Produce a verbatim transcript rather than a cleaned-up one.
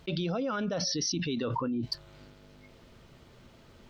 ویژگی‌های آن دسترسی پیدا کنید.